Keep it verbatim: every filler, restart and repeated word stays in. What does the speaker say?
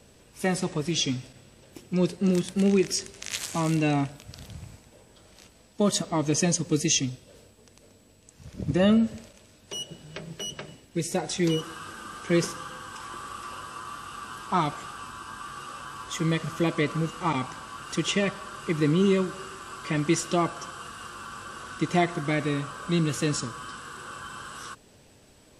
sensor position. Move, move, move it on the bottom of the sensor position. Then we start to press up to make the flatbed move up to check if the media can be stopped detected by the limiter sensor.